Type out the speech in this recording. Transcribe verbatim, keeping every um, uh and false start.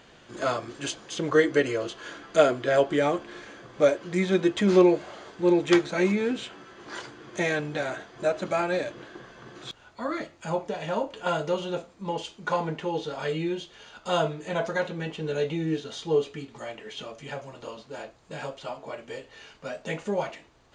Um, just some great videos um, to help you out. But these are the two little little jigs I use, and uh, that's about it. Alright, I hope that helped. Uh, those are the most common tools that I use. Um, and I forgot to mention that I do use a slow speed grinder, so if you have one of those, that, that helps out quite a bit. But thanks for watching.